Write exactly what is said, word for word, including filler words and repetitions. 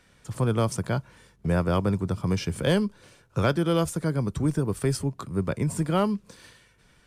צפון ללא הפסקה, מאה וארבע נקודה חמש אף אם, רדיו ללא הפסקה גם בטוויטר, בפייסבוק ובאינסטגרם.